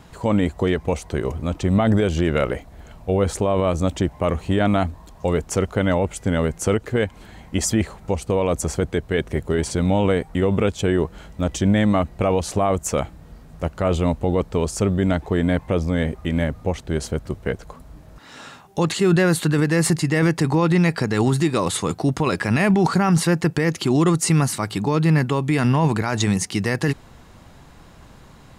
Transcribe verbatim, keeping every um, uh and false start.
onih koji je poštuju, znači ma gdje živeli. Ovo je slava znači parohijana, ove crkvene opštine, ove crkve i svih poštovalaca Svete Petke koji se mole i obraćaju. Znači nema pravoslavca, da kažemo pogotovo Srbina, koji ne praznuje i ne poštuje Svetu Petku. Od hiljadu devetsto devedeset devete. godine, kada je uzdigao svoje kupole ka nebu, hram Svete Petke u Urovcima svake godine dobija nov građevinski detalj